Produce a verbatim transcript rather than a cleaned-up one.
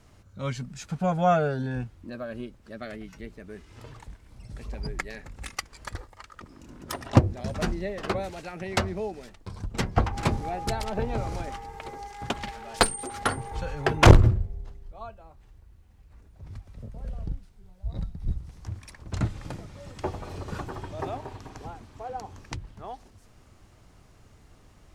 Oh, je, je peux pas voir le... Viens par ici, viens par ici, viens, je t'abuse. Je t'abuse, viens. Ça va pas viser, tu vois, moi t'enseigner comme il faut, moi. Tu vas te faire enseigner, moi. Ça, et voilà. Voilà. Pas là? Ouais, pas là. Non?